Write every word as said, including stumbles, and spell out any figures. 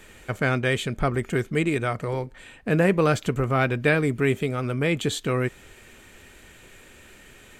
Our foundation, public truth media dot org, enable us to provide a daily briefing on the major stories